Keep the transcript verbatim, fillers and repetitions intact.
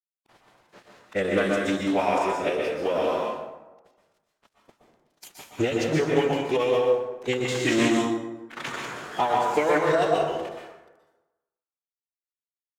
and an empty closet as well. Next, we're going to go into our third level.